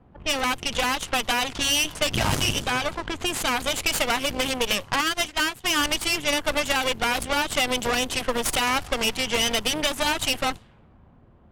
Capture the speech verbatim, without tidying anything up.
आवाज की जांच पड़ताल की। सिक्योरिटी इदारों को किसी साजिश के शवाहिद नहीं मिले। अहम इजलास में army chief general Qamar Javed Bajwa, chairman joint chief of staff committee general Nadeem Raza, chief of